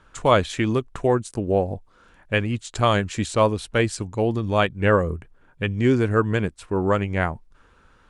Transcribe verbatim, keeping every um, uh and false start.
Twice she looked towards the wall, and each time she saw the space of golden light narrowed, and knew that her minutes were running out.